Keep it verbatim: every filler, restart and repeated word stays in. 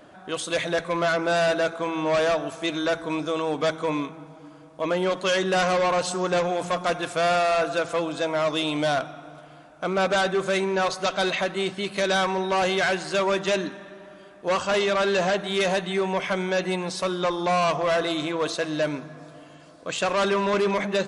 يصلح لكم أعمالكم ويغفر لكم ذنوبكم، ومن يطع الله ورسوله فقد فاز فوزا عظيما. أما بعد، فإن أصدق الحديث كلام الله عز وجل، وخير الهدي هدي محمد صلى الله عليه وسلم، وشر الأمور محدثاتها